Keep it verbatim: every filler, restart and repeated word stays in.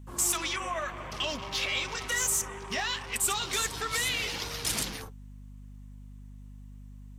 So you're okay with this? Yeah, it's all good for me!